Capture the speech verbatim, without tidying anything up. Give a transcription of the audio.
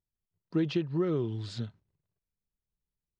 Rigid rules.